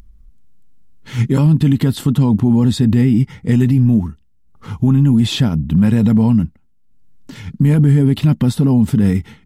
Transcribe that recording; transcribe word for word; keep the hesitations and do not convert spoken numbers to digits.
Jag har inte lyckats få tag på vare sig dig eller din mor. Hon är nog i Tchad med Rädda Barnen. Men jag behöver knappast tala om för dig